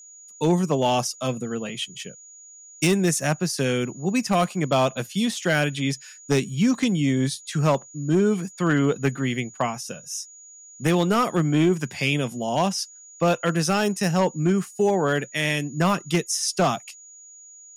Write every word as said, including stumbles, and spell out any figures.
over the loss of the relationship. In this episode, we'll be talking about a few strategies that you can use to help move through the grieving process. They will not remove the pain of loss, but are designed to help move forward and not get stuck